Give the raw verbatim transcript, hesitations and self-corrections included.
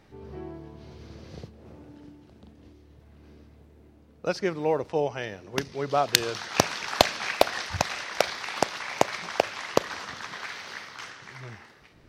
Let's give the Lord a full hand. We, we about did.